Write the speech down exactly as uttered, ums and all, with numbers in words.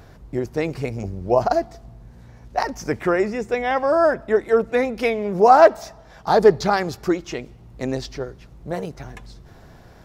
You're thinking, what? That's the craziest thing I ever heard. You're, you're thinking, what? I've had times preaching in this church, many times,